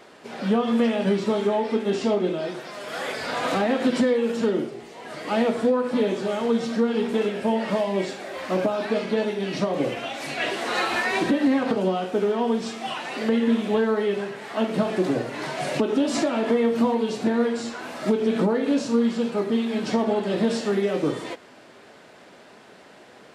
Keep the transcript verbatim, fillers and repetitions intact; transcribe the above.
young man who's going to open the show tonight. I have to tell you the truth. I have four kids, and I always dreaded getting phone calls about them getting in trouble. It didn't happen a lot, but it always made me leery and uncomfortable. But this guy may have called his parents with the greatest reason for being in trouble in the history ever.